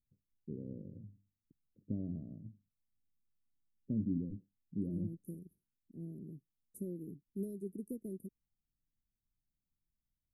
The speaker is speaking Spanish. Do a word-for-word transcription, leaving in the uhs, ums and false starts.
pero estaba tranquilo, Ah, digamos. ok. Ah, bueno, chévere. No, yo creo que acá en